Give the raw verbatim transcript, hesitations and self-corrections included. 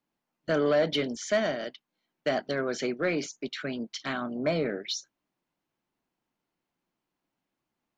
The legend said that there was a race between town mayors.